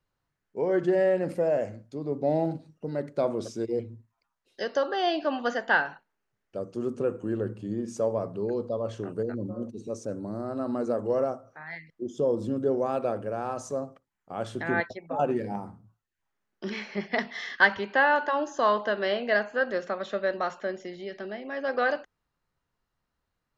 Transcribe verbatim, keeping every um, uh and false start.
Oi, Jennifer, tudo bom? Como é que tá você? Eu tô bem, como você tá? Tá tudo tranquilo aqui. Salvador, tava chovendo muito essa semana, mas agora Ai, o solzinho deu o ar da graça. Acho que vai ah, que bom. variar. Aqui tá, tá um sol também, graças a Deus. Tava chovendo bastante esses dias também, mas agora